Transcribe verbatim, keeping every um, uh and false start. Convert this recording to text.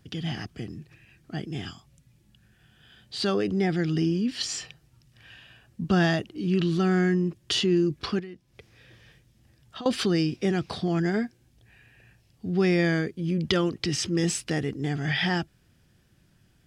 It could happen right now. So it never leaves, but you learn to put it, hopefully, in a corner where you don't dismiss that it never happened.